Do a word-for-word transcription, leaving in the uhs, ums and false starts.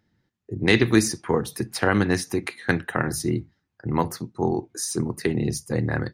It natively supports deterministic concurrency and multiple simultaneous dynamics.